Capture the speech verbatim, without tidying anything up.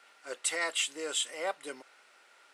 attach this abdomen